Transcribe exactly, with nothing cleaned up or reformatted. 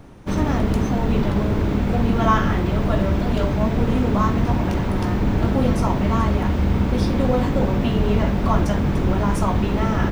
ขนาดมีโควิดอะมึงกูมีเวลาอ่านเยอะกว่าเดิมตั้งเยอะเพราะกูได้อยู่บ้านไม่ต้องออกไปทำงานแล้วกูยังสอบไม่ได้เลยอะไปคิดดูว่าถ้าเกิดว่าปีนี้แบบก่อนจะถึงเวลาสอบปีหน้า